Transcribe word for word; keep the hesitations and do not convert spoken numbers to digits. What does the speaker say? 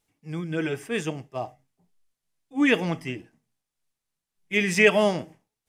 nous ne le faisons pas. Où iront-ils? Ils iront